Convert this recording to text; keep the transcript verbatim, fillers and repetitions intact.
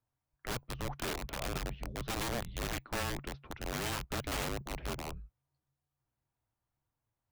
Dort besuchte er unter anderem Jerusalem, Jericho, das Tote Meer, Bethlehem und Hebron.